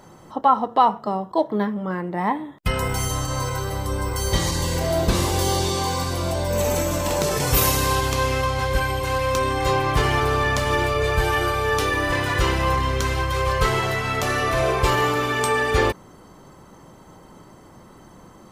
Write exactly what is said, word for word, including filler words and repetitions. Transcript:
họ bảo họ bảo có cục nàng màn ra